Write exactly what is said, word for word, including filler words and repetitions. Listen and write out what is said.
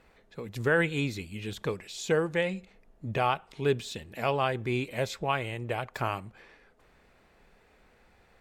So it's very easy. You just go to survey dot libsyn, L I B S Y N dot com.